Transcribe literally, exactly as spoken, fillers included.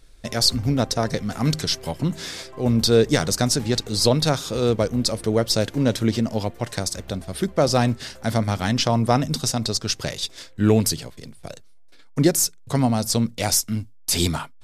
ersten hundert Tage im Amt gesprochen und äh, ja, das Ganze wird Sonntag äh, bei uns auf der Website und natürlich in eurer Podcast-App dann verfügbar sein. Einfach mal reinschauen, war ein interessantes Gespräch. Lohnt sich auf jeden Fall. Und jetzt kommen wir mal zum ersten Thema.